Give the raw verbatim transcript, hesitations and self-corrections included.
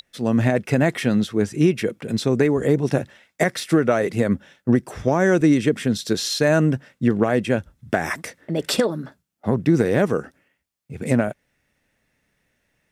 Muslim had connections with Egypt, and so they were able to extradite him, require the Egyptians to send Urijah back. And they kill him. Oh, do they ever? In a